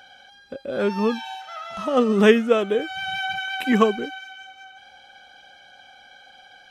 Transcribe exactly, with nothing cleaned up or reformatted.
এখন আল্লাহই জানে কি হবে।